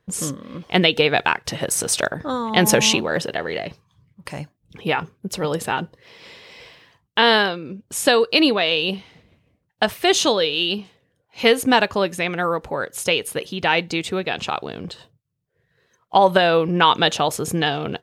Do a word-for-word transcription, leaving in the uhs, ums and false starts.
Mm. And they gave it back to his sister. Aww. And so she wears it every day. Okay. Yeah, it's really sad. Um. So anyway, officially, his medical examiner report states that he died due to a gunshot wound, although not much else is known